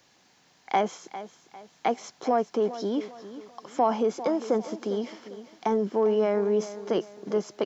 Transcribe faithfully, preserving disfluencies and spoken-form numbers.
as exploitative for his insensitive and voyeuristic depiction